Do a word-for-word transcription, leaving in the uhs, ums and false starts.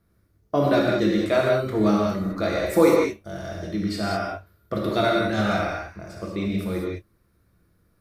Om dapat jadikan ruang terbuka ya, void. Nah, jadi bisa pertukaran udara. Nah, seperti ini void.